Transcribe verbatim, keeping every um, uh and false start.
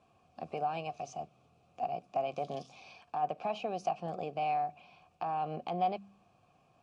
I'd be lying if I said that I, that I didn't. Uh, the pressure was definitely there. Um, and then it